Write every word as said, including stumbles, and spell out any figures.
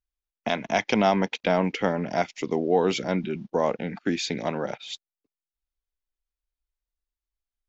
An economic downturn after the wars ended brought increasing unrest.